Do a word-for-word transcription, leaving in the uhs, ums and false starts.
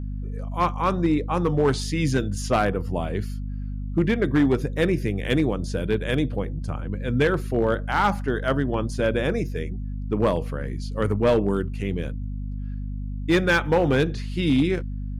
on the on the more seasoned side of life who didn't agree with anything anyone said at any point in time. And therefore, after everyone said anything, the well phrase or the well word came in. In that moment, he